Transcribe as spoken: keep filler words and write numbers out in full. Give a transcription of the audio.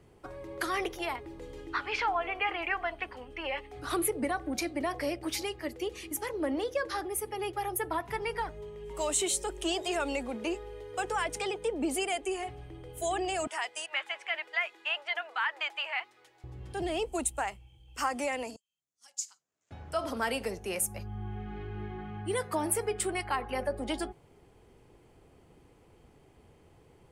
कांड किया है। हमेशा ऑल इंडिया रेडियो बन पे घूमती है, हमसे बिना पूछे बिना कहे कुछ नहीं करती। इस बार मन नहीं किया भागने से पहले एक बार हमसे बात करने का? कोशिश तो की थी हमने गुड्डी, पर तू आजकल इतनी बिजी रहती है, फोन नहीं उठाती, मैसेज का रिप्लाई एक जन्म बाद देती है, तो नहीं पूछ पाए भागे या नहीं। अच्छा, तो अब हमारी गलती है इस पे। मीरा, कौन से बिच्छू ने काट लिया था तुझे जो